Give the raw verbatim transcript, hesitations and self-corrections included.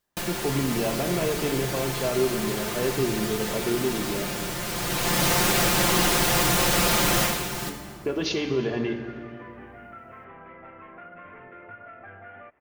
Çok komiydi ya. Ben de hayat evine falan çağırıyordum ya. Hayat evine diyorum. Adı öyle miydi ya? Ya da şey böyle hani